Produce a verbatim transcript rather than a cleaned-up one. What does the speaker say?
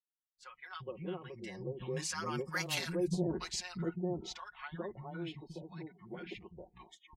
So if you're not looking at LinkedIn, you'll miss out on great candidates like Sandra. Start hiring professionals like a professional. Post your